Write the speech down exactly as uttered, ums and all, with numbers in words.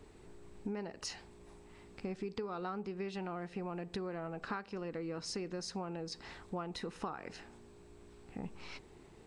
minute. Okay, if you do a long division, or if you want to do it on a calculator, you'll see this one is one to five. Okay.